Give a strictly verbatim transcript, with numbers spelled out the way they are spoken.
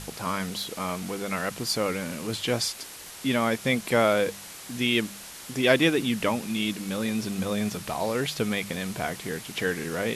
times um, within our episode, and it was just, you know, I think uh, the the idea that you don't need millions and millions of dollars to make an impact here to charity, right?